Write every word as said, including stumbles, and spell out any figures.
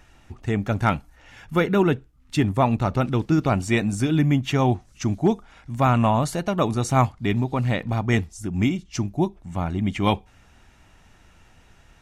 thêm căng thẳng. Vậy đâu là triển vọng thỏa thuận đầu tư toàn diện giữa Liên minh châu Âu, Trung Quốc và nó sẽ tác động ra sao đến mối quan hệ ba bên giữa Mỹ, Trung Quốc và Liên minh châu Âu?